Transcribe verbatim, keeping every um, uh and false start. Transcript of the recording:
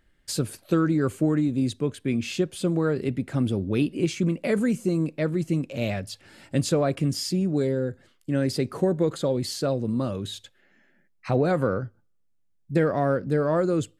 of thirty or forty of these books being shipped somewhere, it becomes a weight issue. I mean, everything, everything adds. And so I can see where, you know, they say core books always sell the most. However, there are, there are those